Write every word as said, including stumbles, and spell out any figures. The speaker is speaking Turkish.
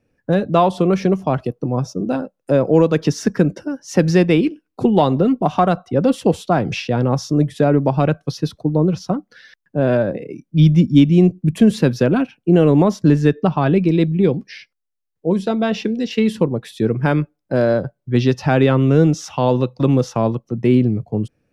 Ve daha sonra şunu fark ettim aslında. E, oradaki sıkıntı sebze değil, kullandığın baharat ya da sostaymış. Yani aslında güzel bir baharat ve ses kullanırsan e, yedi, yediğin bütün sebzeler inanılmaz lezzetli hale gelebiliyormuş. O yüzden ben şimdi şeyi sormak istiyorum. Hem e, vejeteryanlığın sağlıklı mı, sağlıklı değil mi konusu